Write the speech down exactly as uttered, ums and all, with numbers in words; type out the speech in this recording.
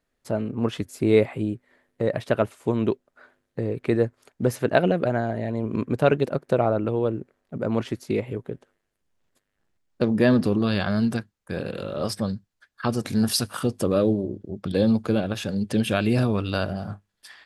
مثلا مرشد سياحي، آه، اشتغل في فندق، آه، كده. بس في الاغلب انا يعني متارجت اكتر على اللي هو ال- ابقى مرشد سياحي وكده. طب جامد والله، يعني عندك آه، اصلا حاطط لنفسك خطة بقى و- وبلان وكده علشان تمشي عليها، ولا